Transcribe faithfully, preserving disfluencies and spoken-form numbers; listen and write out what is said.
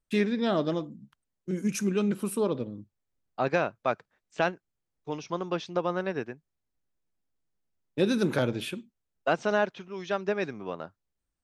Şehir değil yani Adana. üç milyon nüfusu var Adana'nın. Aga bak, sen konuşmanın başında bana ne dedin? Ne dedim kardeşim? Ben sana her türlü uyacağım demedim mi bana?